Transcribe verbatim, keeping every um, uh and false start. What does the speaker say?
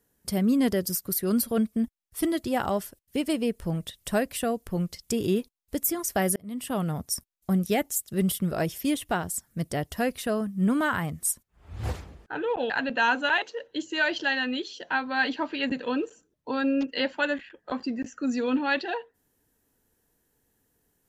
Termine der Diskussionsrunden findet ihr auf w w w punkt talkshow punkt d e bzw. in den Shownotes. Und jetzt wünschen wir euch viel Spaß mit der Talkshow Nummer eins. Hallo, alle da seid. Ich sehe euch leider nicht, aber ich hoffe, ihr seht uns und ihr freut euch auf die Diskussion heute.